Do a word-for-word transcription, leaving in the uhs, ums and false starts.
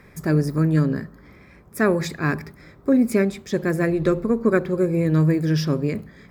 zostały zwolnione. Całość akt policjanci przekazali do prokuratury rejonowej w Rzeszowie